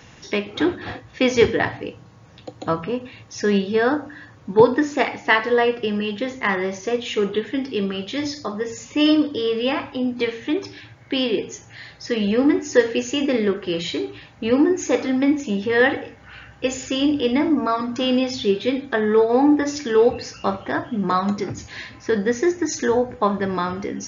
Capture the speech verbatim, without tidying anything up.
respect to physiography. Okay, so here both the sa satellite images, as I said, show different images of the same area in different periods. So humans, so if we see the location, human settlements here is seen in a mountainous region along the slopes of the mountains. So this is the slope of the mountains.